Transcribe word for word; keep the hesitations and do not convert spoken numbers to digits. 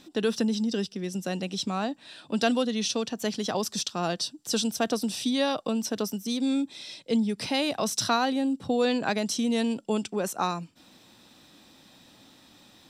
Der dürfte nicht niedrig gewesen sein, denke ich mal. Und dann wurde die Show tatsächlich ausgestrahlt. Zwischen zweitausendvier und zweitausendsieben in U K, Australien, Polen, Argentinien und U S A.